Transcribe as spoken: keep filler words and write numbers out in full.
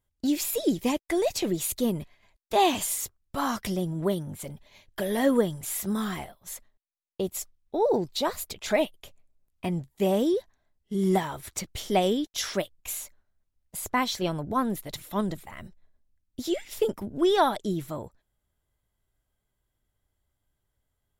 You see their glittery skin, their sparkling wings and glowing smiles. It's all just a trick, and they love to play tricks, especially on the ones that are fond of them. You think we are evil.